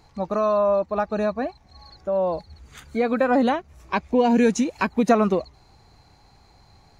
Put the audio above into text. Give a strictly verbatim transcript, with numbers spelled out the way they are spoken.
मकर पला करने तो ये गोटे रहा आकु आहरी अच्छी आकु चलतु